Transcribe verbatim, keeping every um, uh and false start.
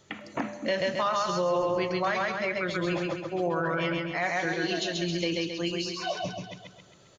If possible, we'd like papers a week before and after each of these dates, please.